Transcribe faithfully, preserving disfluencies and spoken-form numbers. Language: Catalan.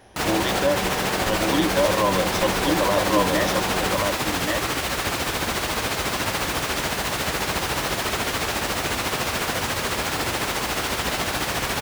publica, publica, arroba, softcatalà, arroba, softcatalà punt net.